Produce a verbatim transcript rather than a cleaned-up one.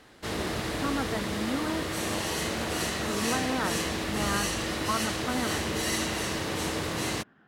some of the newest land mass on the planet.